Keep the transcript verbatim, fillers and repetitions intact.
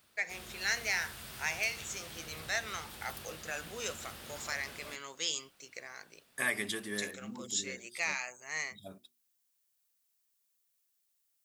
Che in Finlandia a Helsinki d'inverno a- oltre al buio fa- può fare anche meno venti gradi, Eh, che già è cioè che diverso, non puoi molto uscire di diverso. casa, eh. Esatto.